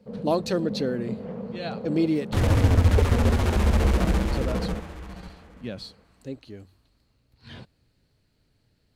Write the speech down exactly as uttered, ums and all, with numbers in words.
Long-term maturity. Yeah. Immediate. So that's. Yes. Thank you.